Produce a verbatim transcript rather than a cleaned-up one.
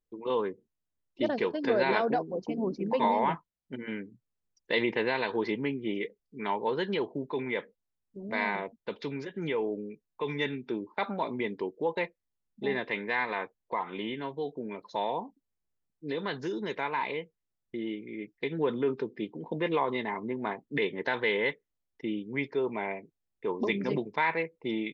đúng rồi. Nhất Thì là kiểu cái thật người ra là lao động ở cũng trên Hồ cũng Chí cũng Minh ấy khó nhỉ. á. Ừ. Tại vì thật ra là Hồ Chí Minh thì nó có rất nhiều khu công nghiệp Đúng rồi. và tập trung rất nhiều công nhân từ khắp mọi miền Tổ quốc ấy, nên Vâng. là thành ra là quản lý nó vô cùng là khó. Nếu mà giữ người ta lại ấy thì cái nguồn lương thực thì cũng không biết lo như nào, nhưng mà để người ta về ấy thì nguy cơ mà kiểu dịch Bùng nó dịch. bùng phát ấy thì